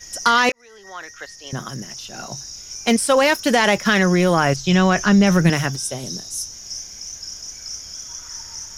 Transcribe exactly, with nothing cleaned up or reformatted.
I really wanted Christina on that show. And so after that, I kind of realized, you know what? I'm never going to have a say in this.